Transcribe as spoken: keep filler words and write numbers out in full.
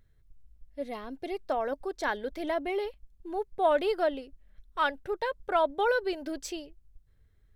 ରାମ୍ପ୍‌ରେ ତଳକୁ ଚାଲୁଥିଲା ବେଳେ ମୁଁ ପଡ଼ିଗଲି । ଆଣ୍ଠୁଟା ପ୍ରବଳ ବିନ୍ଧୁଛି ।